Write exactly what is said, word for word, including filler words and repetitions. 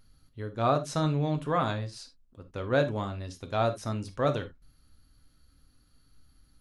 Your godson won't rise, but the red one is the godson's brother.